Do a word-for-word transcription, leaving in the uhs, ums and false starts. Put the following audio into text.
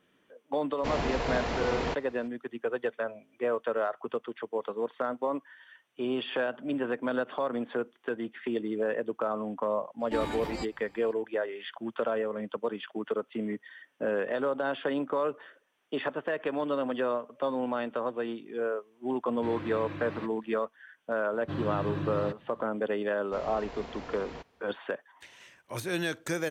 Gondolom azért, mert Szegeden működik az egyetlen geoterrár kutatócsoport az országban, és hát mindezek mellett harmincötödik fél éve edukálunk a magyar borvidékek geológiája és kultúrája, valamint a Bor és Kultúra című előadásainkkal. És hát ezt el kell mondanom, hogy a tanulmányt a hazai vulkanológia, petrológia legkiválóbb szakembereivel állítottuk össze. Az önök követ